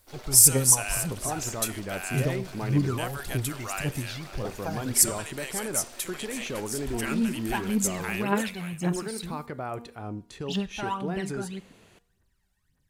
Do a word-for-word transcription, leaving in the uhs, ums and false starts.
On peut vraiment apprendre donc nous devons trouver des stratégies pour faire ça. Parler des rouages dans les médias sociaux. Je parle d'algorithmes.